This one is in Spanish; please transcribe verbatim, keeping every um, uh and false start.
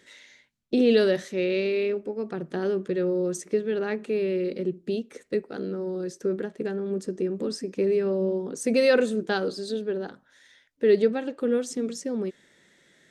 Y lo dejé un poco apartado, pero sí que es verdad que el peak de cuando estuve practicando mucho tiempo sí que dio sí que dio resultados, eso es verdad. Pero yo para el color siempre he sido muy